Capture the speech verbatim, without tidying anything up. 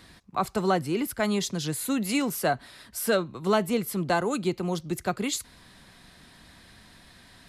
автовладелец, конечно же, судился с владельцем дороги, это может быть как рижский